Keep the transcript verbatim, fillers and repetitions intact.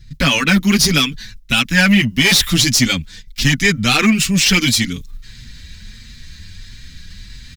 একটা অর্ডার করেছিলাম, তাতে আমি বেশ খুশি ছিলাম। খেতে দারুণ সুস্বাদু ছিল।